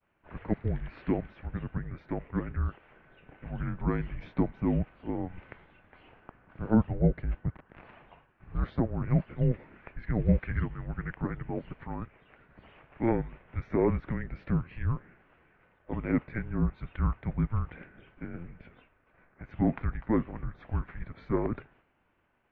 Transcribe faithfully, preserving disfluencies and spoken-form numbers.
a couple of these stumps. We're going to bring the stump grinder, and we're going to grind these stumps out. Um, they're hard to locate, but they're somewhere. He'll, he'll, he's going to locate them, and we're going to grind them out in the front. Um, the sod is going to start here. I'm going to have ten yards of dirt delivered, and it's about thirty-five hundred square feet of sod.